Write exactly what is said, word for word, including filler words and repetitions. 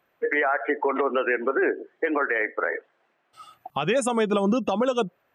ஆட்சி கொண்டு வந்தது என்பது எங்களுடைய அபிப்பிராயம். அதே சமயத்துல வந்து தமிழக